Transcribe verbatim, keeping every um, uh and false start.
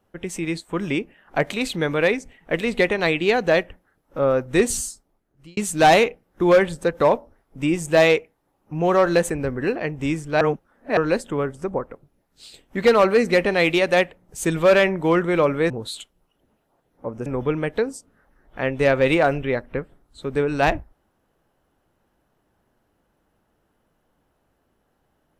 series fully, at least memorize, at least get an idea that uh, this these lie towards the top, these lie more or less in the middle, and these lie more or less towards the bottom. You can always get an idea that silver and gold will always most of the noble metals, and they are very unreactive, so they will lie